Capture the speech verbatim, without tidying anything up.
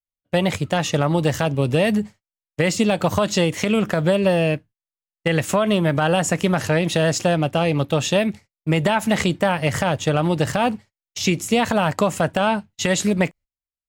בנחיתה של עמוד אחד בודד, ויש לי לקוחות שהתחילו לקבל uh, טלפונים מבעלי עסקים אחרים שיש להם אתר עם אותו שם, מדף נחיתה אחד של עמוד אחד, שהצליח לעקוף אתר שיש לי